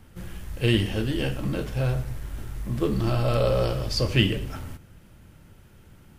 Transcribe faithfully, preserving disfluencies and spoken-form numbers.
اي هذه غنتها ظنها صفية.